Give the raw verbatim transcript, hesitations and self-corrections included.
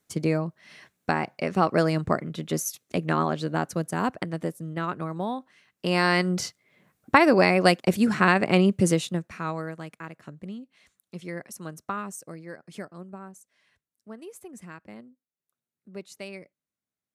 to do. But it felt really important to just acknowledge that that's what's up and that that's not normal. And by the way, like if you have any position of power, like at a company, if you're someone's boss or you're your own boss, when these things happen, which they